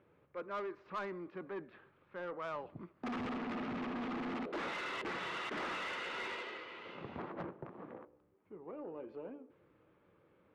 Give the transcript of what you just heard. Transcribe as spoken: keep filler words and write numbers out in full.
But now it's time to bid farewell. Farewell, Isaiah.